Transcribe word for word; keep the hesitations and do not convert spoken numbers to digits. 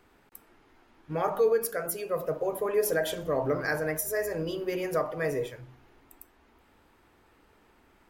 Markowitz conceived of the portfolio selection problem as an exercise in mean variance optimization.